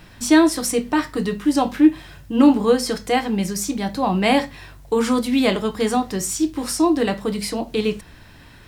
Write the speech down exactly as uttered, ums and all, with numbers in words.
Tiens, sur ces parcs de plus en plus nombreux sur terre, mais aussi bientôt en mer. Aujourd'hui, elles représentent six pour cent de la production électrique.